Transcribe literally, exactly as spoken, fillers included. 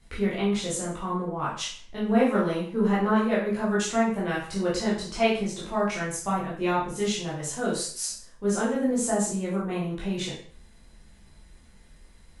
appeared anxious and upon the watch, and Waverley, who had not yet recovered strength enough to attempt to take his departure in spite of the opposition of his hosts, was under the necessity of remaining patient.